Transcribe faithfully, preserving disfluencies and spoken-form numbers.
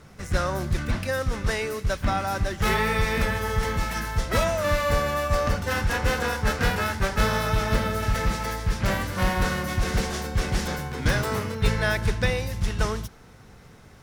Visão que fica no meio da fala da gente. Menina que veio de longe.